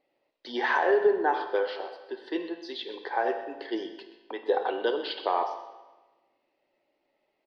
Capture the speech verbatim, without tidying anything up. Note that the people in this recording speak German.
Die halbe Nachbarschaft befindet sich im kalten Krieg mit der anderen Straße.